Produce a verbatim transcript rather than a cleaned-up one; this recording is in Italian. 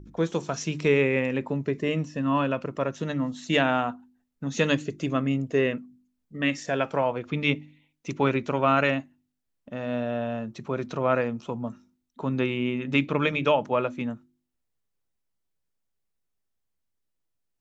questo fa sì che le competenze, no, e la preparazione non sia non siano effettivamente messe alla prova, e quindi ti puoi ritrovare eh, ti puoi ritrovare insomma con dei, dei problemi dopo alla fine.